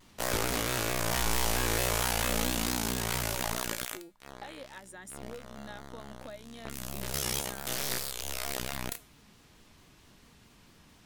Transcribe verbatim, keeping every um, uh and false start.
eye azã si woɖuna ƒe ŋkɔe nye